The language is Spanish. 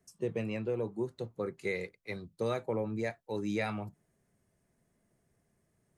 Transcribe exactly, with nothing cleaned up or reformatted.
dependiendo de los gustos, porque en toda Colombia odiamos